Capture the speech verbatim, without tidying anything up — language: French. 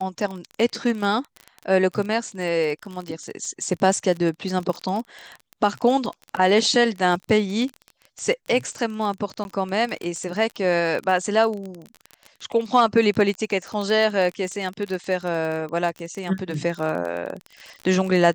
en termes être humain, euh, le commerce n'est, comment dire, c'est c'est pas ce qu'il y a de plus important. Par contre, à l'échelle d'un pays, c'est extrêmement important quand même. Et c'est vrai que bah, c'est là où je comprends un peu les politiques étrangères euh, qui essaient un peu de faire, euh, voilà, qui essaient un peu de faire, euh, de jongler là,